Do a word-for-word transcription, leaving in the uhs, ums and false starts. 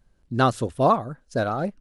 "Not so far," said I.